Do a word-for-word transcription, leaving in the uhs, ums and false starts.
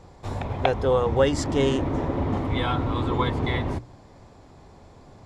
Got the wastegate. Yeah, those are wastegates.